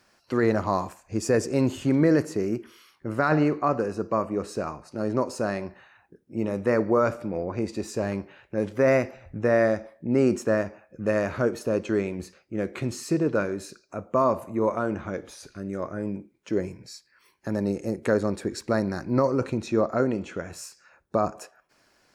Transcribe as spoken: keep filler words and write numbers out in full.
three and a half. He says, in humility, value others above yourselves. Now, he's not saying, you know, they're worth more. He's just saying, you know, their, their needs, their, their hopes, their dreams, you know, consider those above your own hopes and your own dreams. And then he, it goes on to explain that, not looking to your own interests, but